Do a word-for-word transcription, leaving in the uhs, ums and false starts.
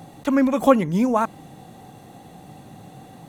ทำไมมึงเป็นคนอย่างนี้วะ